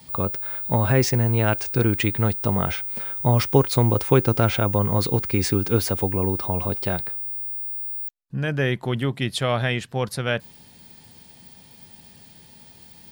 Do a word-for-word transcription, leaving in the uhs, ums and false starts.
A helyszínen járt Törőcsik Nagy Tamás. A Sportszombat folytatásában az ott készült összefoglalót hallhatják. Nedeljko Gyukic, a helyi sportszövet